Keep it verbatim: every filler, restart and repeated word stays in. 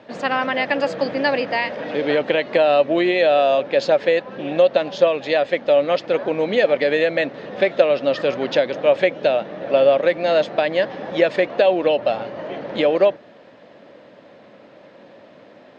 Serà la manera que ens escoltin de veritat. Sí, jo crec que avui el que s'ha fet no tan sols ja afecta la nostra economia, perquè evidentment afecta les nostres butxaques, però afecta la del Regne d'Espanya i afecta Europa. I Europa